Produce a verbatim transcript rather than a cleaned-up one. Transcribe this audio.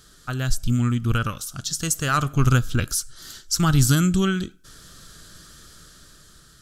calea stimulului dureros. Acesta este arcul reflex. Smarizându-l,